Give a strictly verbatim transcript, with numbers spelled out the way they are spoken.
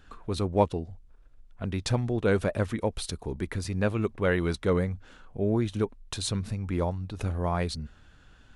was a waddle, and he tumbled over every obstacle because he never looked where he was going, always looked to something beyond the horizon.